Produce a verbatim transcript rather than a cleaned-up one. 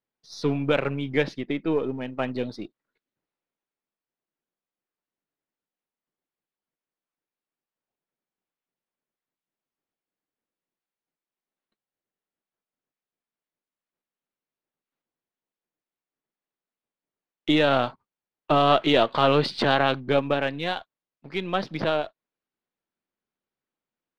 sumber migas gitu itu lumayan panjang sih. Iya, uh, iya kalau secara gambarannya mungkin Mas bisa